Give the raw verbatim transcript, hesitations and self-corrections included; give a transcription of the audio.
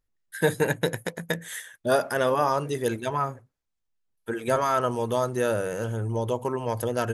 لا انا بقى عندي في الجامعه، في الجامعه انا الموضوع عندي، الموضوع كله معتمد على